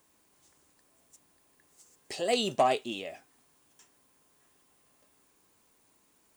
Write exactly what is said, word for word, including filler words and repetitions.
Play by ear.